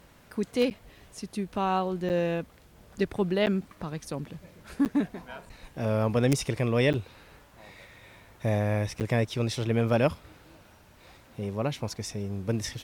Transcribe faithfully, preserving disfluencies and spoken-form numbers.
écouter si tu parles de, de problèmes, par exemple. euh, un bon ami, c'est quelqu'un de loyal. Euh, c'est quelqu'un avec qui on échange les mêmes valeurs. Et voilà, je pense que c'est une bonne description.